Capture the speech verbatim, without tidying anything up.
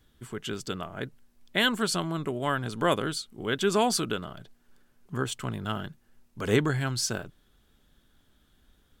which is denied, and for someone to warn his brothers, which is also denied. Verse twenty-nine, but Abraham said,